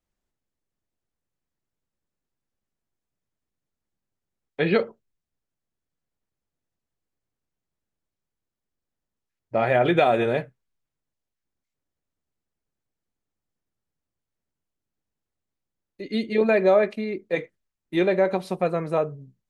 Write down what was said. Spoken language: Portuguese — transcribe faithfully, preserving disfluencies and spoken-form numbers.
Eu já- Da realidade, né? E, e- e o legal é que é, e o legal é que a pessoa faz amizade